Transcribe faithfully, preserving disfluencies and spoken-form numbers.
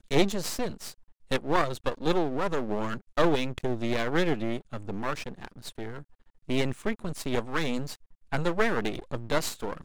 Ages since, it was but little weather-worn owing to the aridity of the Martian atmosphere, the infrequency of rains, and the rarity of dust storms.